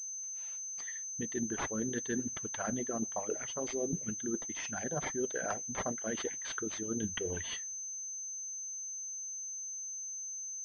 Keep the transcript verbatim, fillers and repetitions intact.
Mit den befreundeten Botanikern Paul Ascherson und Ludwig Schneider führte er umfangreiche Exkursionen durch.